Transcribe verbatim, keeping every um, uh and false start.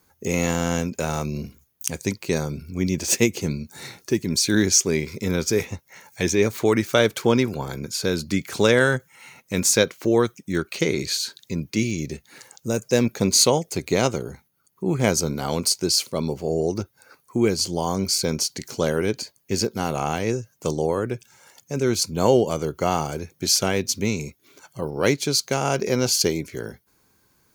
and um, I think um, we need to take him take him seriously. In Isaiah, Isaiah forty-five twenty-one, it says, "Declare and set forth your case. Indeed, let them consult together. Who has announced this from of old? Who has long since declared it? Is it not I, the Lord? And there is no other God besides me, a righteous God and a Savior."